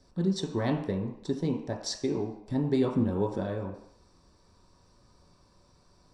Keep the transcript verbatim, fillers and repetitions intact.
But it's a grand thing to think that skill can be of no avail.